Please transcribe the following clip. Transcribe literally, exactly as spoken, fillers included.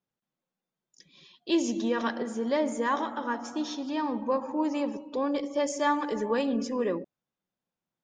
I zgiɣ zlazeɣ ɣef tikli n wakud ibeṭṭun tasa d wayen turew.